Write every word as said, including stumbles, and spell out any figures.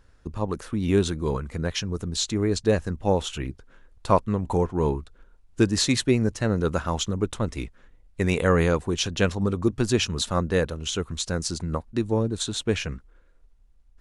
the public three years ago in connection with a mysterious death in Paul Street, Tottenham Court Road, the deceased being the tenant of the house number twenty, in the area of which a gentleman of good position was found dead under circumstances not devoid of suspicion.